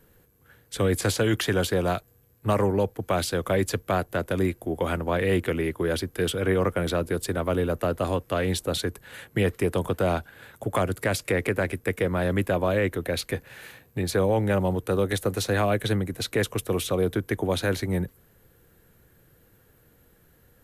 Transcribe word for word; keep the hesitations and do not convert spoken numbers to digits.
Se on itse asiassa yksilö siellä narun loppupäässä, joka itse päättää, että liikkuuko hän vai eikö liiku. Ja sitten jos eri organisaatiot siinä välillä tai tahot tai instanssit miettii, että onko tämä, kuka nyt käskee ketäkin tekemään ja mitä vai eikö käske, niin se on ongelma. Mutta oikeastaan tässä ihan aikaisemminkin tässä keskustelussa oli jo Tytti kuvasi Helsingin